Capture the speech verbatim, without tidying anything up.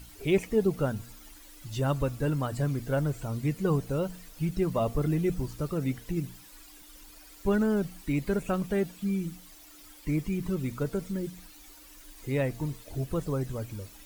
हेच ते दुकान ज्याबद्दल माझ्या मित्रानं सांगितलं होतं की ते वापरलेली पुस्तकं विकतील. पण ते तर सांगतायत की ते ती इथं विकतच नाहीत. हे ऐकून खूपच वाईट वाटलं.